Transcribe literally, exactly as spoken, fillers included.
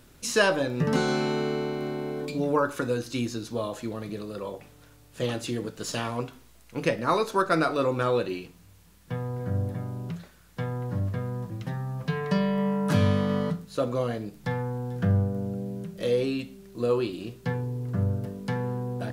seven will work for those Ds as well if you want to get a little fancier with the sound. Okay, now let's work on that little melody. So I'm going A, low E, back